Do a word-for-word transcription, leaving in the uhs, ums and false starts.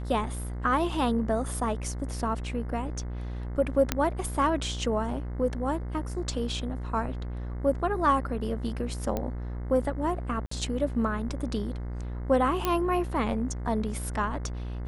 Yes, I hang Bill Sikes with soft regret, but with what a savage joy, with what exultation of heart, with what alacrity of eager soul, with what aptitude of mind to the deed, would I hang my friend, Undy Scott,